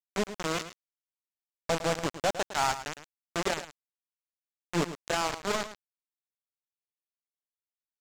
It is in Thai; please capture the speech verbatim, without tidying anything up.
วันหยุดราชการหรือยังหยุดยาวด้วย